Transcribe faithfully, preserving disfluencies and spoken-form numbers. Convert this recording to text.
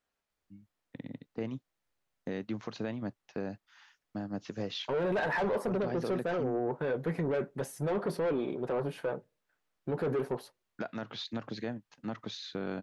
آه، تاني. آه، اديهم فرصة تاني، ما ت- ما, ما تسيبهاش. هو انا لا انا حابب اصلا بيتر برضه كول عايز اقول سول لك فعلا في، وبريكنج باد، بس ناركوس هو اللي ما تابعتوش فعلا. ممكن اديله فرصه. لا، ناركوس ناركوس جامد. ناركوس